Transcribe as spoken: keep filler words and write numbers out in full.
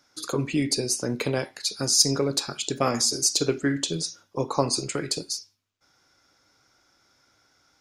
computers then connect as single attached devices to the routers or concentrators.